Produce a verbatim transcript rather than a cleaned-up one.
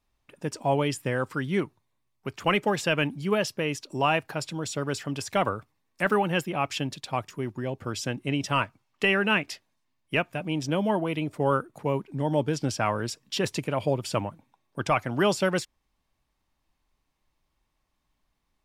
that's always there for you. With twenty-four seven U S-based live customer service from Discover, everyone has the option to talk to a real person anytime, day or night. Yep, that means no more waiting for, quote, normal business hours just to get a hold of someone. We're talking real service.